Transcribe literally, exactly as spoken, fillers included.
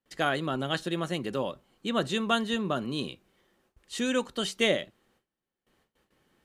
しか今流しておりませんけど、今順番順番に収録として